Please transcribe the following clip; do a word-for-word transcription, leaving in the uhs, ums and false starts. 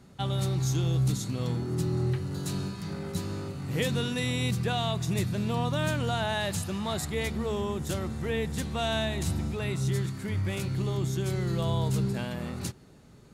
Silence of the snow. Hear the lead dogs neath the northern lights. The muskeg roads are a bridge of ice. The glacier's creeping closer all the time.